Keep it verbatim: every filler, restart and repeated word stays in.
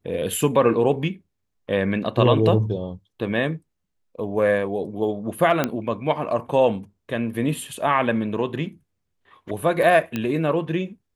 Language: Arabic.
آه، السوبر الاوروبي آه، من السوبر اتلانتا. الاوروبي اه. تمام. و- و- و- وفعلا ومجموع الارقام كان فينيسيوس اعلى من رودري. وفجأة لقينا رودري